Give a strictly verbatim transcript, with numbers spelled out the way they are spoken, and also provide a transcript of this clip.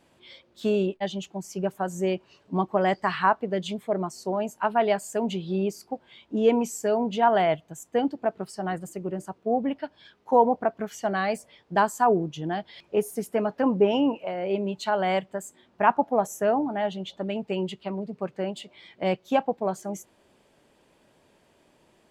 que a gente consiga fazer uma coleta rápida de informações, avaliação de risco e emissão de alertas, tanto para profissionais da segurança pública como para profissionais da saúde, né? Esse sistema também é, emite alertas para a população, né? A gente também entende que é muito importante é, que a população